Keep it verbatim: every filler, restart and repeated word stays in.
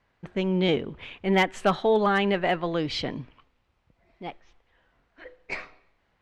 something new. And that's the whole line of evolution. Next.